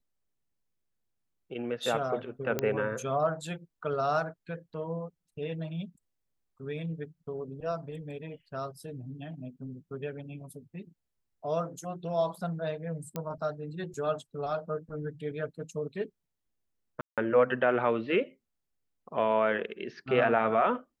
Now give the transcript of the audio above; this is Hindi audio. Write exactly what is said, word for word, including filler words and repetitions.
इनमें से आपको जो उत्तर तो देना है। जॉर्ज क्लार्क तो थे नहीं, क्वीन विक्टोरिया भी मेरे ख्याल से नहीं है, नहीं क्वीन विक्टोरिया भी नहीं हो सकती। और जो दो ऑप्शन रह गए उसको बता दीजिए, जॉर्ज क्लार्क और क्वीन विक्टोरिया को छोड़ के। लॉर्ड डलहौजी और इसके हाँ। अलावा